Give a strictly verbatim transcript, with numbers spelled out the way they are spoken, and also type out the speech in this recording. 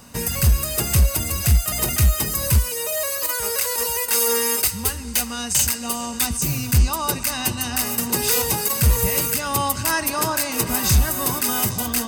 سلامتی بیار گنن